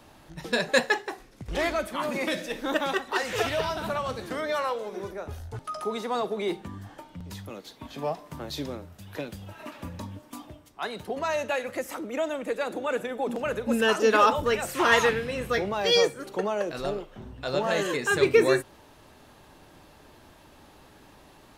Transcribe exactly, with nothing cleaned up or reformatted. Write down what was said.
내가 조용히 했지. 아니 지령하는 사람한테 조용히 하라고 어떻게? 고기 집어넣어 고기. 집어넣지. 집어? 아 집어넣어. 그냥. 아니 도마에다 이렇게 싹 밀어넣으면 되잖아. 도마를 들고 도마를 들고 싹 밀어넣어. Like slide it and he's like 도마에서 도마를. I love, I love how you get so bored.